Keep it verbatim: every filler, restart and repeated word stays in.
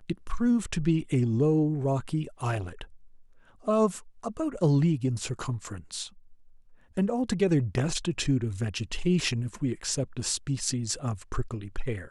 It proved to be a low, rocky islet of about a league in circumference, and altogether destitute of vegetation if we accept a species of prickly pear.